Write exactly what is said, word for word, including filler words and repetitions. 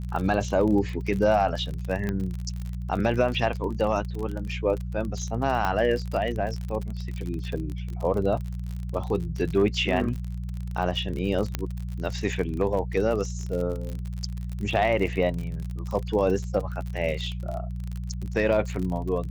عمال اسوف وكده علشان فاهم. عمال بقى مش عارف اقول ده وقته ولا مش وقته فاهم. بس انا عليا يا اسطى عايز عايز اطور نفسي في ال- في ال- في الحوار ده، واخد دويتش يعني، امم علشان ايه اظبط نفسي في اللغة وكده. بس آه، مش عارف يعني الخطوة لسه ما خدتهاش. ف انت ايه رأيك في الموضوع ده؟